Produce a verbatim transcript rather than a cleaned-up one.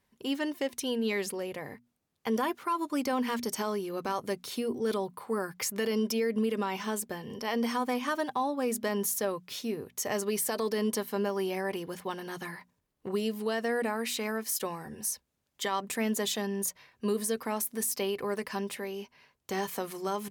even fifteen years later. And I probably don't have to tell you about the cute little quirks that endeared me to my husband and how they haven't always been so cute as we settled into familiarity with one another. We've weathered our share of storms. Job transitions, moves across the state or the country, death of loved